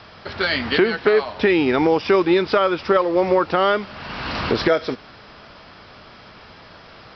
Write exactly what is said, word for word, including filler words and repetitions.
two fifteen. I'm going to show the inside of this trailer one more time. It's got some